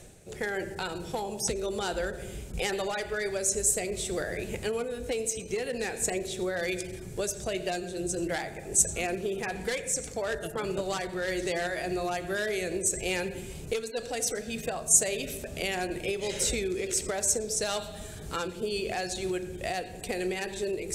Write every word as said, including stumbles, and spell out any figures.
parent um, home, single mother, and the library was his sanctuary. And one of the things he did in that sanctuary was play Dungeons and Dragons. And he had great support from the library there and the librarians, and it was the place where he felt safe and able to express himself. Um, he, as you would uh, can imagine,